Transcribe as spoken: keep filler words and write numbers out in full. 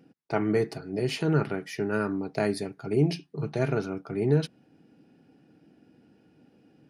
També tendeixen a reaccionar amb metalls alcalins o terres alcalines.